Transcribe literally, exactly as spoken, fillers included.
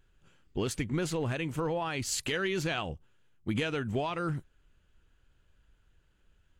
Ballistic missile heading for Hawaii. Scary as hell. We gathered water